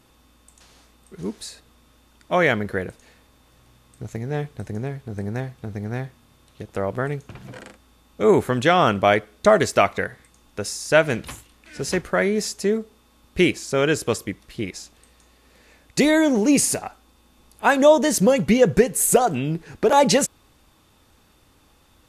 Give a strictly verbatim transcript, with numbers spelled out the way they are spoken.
Oops. Oh yeah, I'm in creative. Nothing in there, nothing in there, nothing in there, nothing in there. Yet they're all burning. Ooh, from John by TARDIS Doctor. The seventh. Does it say praise too? Peace. So it is supposed to be peace. Dear Lisa, I know this might be a bit sudden, but I just...